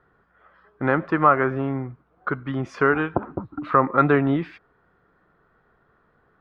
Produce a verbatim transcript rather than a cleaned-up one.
An empty magazine could be inserted from underneath